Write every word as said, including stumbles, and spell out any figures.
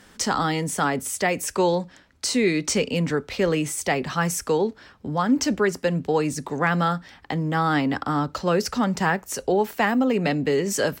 to Ironside State School, two to Indooroopilly State High School, one to Brisbane Boys Grammar, and nine are close contacts or family members of